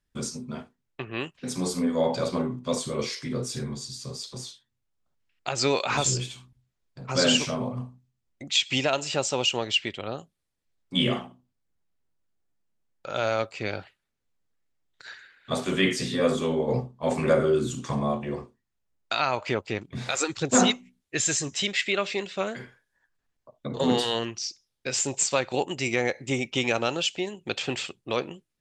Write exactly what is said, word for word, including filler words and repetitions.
Wissen, ne? Mhm. Jetzt musst du mir überhaupt erstmal was über das Spiel erzählen. Was ist das? Was, Also welche hast, Richtung? hast du schon, Adventure, oder? Spiele an sich hast du aber schon mal gespielt, oder? Ja. Äh, okay. Das bewegt sich eher so auf dem Level Super Mario. Ah, okay, okay. Also im Prinzip ist es ein Teamspiel auf jeden Fall. Gut. Und es sind zwei Gruppen, die, geg- die gegeneinander spielen mit fünf Leuten.